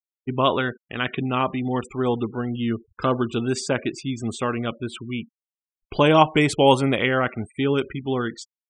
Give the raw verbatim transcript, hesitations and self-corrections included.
Butler, and I could not be more thrilled to bring you coverage of this second season starting up this week. Playoff baseball is in the air. I can feel it. People are ex-